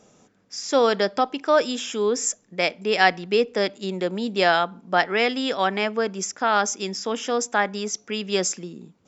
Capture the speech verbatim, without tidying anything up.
so the topical issues that they are debated in the media but rarely or never discussed in Social Studies previously